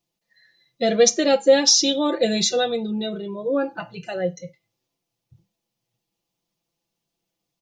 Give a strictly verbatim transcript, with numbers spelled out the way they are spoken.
Erbesteratzea zigor edo isolamendu neurri moduan aplika daiteke.